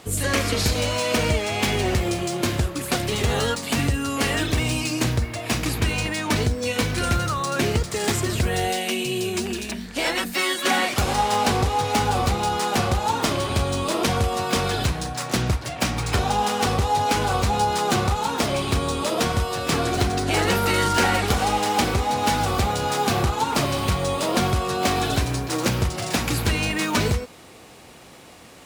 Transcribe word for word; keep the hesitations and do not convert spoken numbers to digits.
Such a shame we fucked it up, you and me. Cause baby, when you're gone, all it does is rain. And it feels like oh, oh, oh. And it feels like oh, cause baby, when